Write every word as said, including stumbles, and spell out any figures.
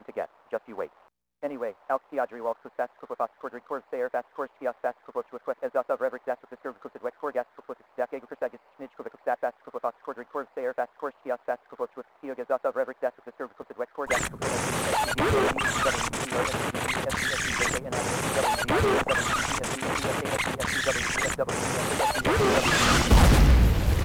to get. Just you wait. Anyway, Alex Tiadri Walks with Fast Course Fast Course Record Fair Fast Course Tias Fast Course with Quest as of Reverend Fast Course Server Course West Course Gas Course Stack Egg Course Agis Snitch Course Stack Fast Course Fast Course Record Fair Fast Course Tias Fast Course with Tio as of Reverend Fast Course Server Course West Course Gas Course